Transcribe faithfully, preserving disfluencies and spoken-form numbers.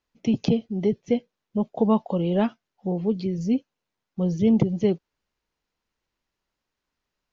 giti cye ndetse no kubakorera ubuvugizi mu zindi nzego